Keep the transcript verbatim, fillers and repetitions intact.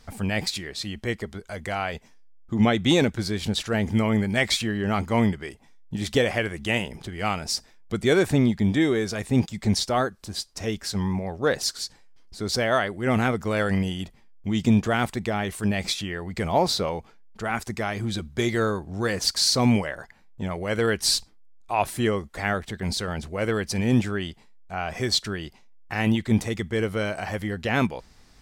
for next year. So you pick a, a guy who might be in a position of strength knowing that next year you're not going to be. You just get ahead of the game, to be honest. But the other thing you can do is I think you can start to take some more risks. So say, all right, we don't have a glaring need. We can draft a guy for next year. We can also draft a guy who's a bigger risk somewhere. You know, whether it's off-field character concerns, whether it's an injury uh, history, and you can take a bit of a, a heavier gamble.